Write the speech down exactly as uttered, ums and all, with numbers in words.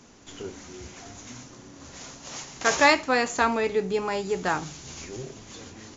Какая твоя самая любимая еда?